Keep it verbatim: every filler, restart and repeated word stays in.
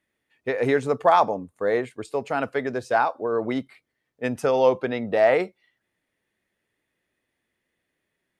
Here's the problem, Frage. We're still trying to figure this out. We're a week until opening day.